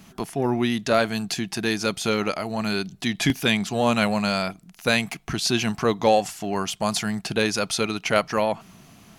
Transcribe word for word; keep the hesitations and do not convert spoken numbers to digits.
Before we dive into today's episode, I want to do two things. One, I want to thank Precision Pro Golf for sponsoring today's episode of the Trap Draw.